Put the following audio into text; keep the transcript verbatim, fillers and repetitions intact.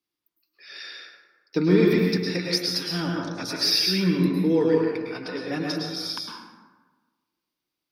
The movie depicts the town as extremely boring and eventless.